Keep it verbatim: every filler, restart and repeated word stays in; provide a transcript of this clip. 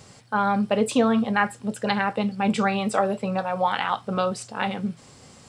um, but it's healing, and that's what's going to happen. My drains are the thing that I want out the most. I am